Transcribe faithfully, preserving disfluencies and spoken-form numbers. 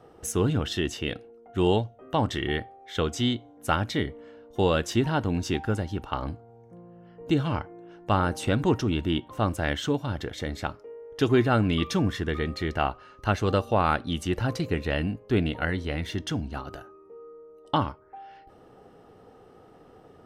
所有事情，如报纸、手机、杂志或其他东西搁在一旁。第二，把全部注意力放在说话者身上，这会让你重视的人知道他说的话以及他这个人对你而言是重要的。二，